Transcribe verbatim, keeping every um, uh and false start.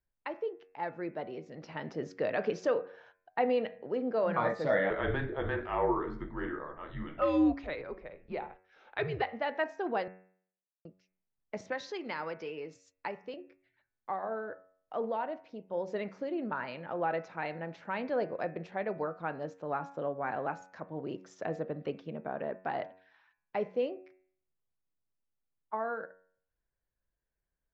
I think everybody's intent is good. Okay, so I mean, we can go in all I, sorts sorry, of I, I meant I meant our as the greater R, not you and me. Okay, okay, yeah. I mean that that that's the one, especially nowadays. I think our a lot of people's, and including mine, a lot of time, and I'm trying to like I've been trying to work on this the last little while, last couple of weeks as I've been thinking about it, but I think our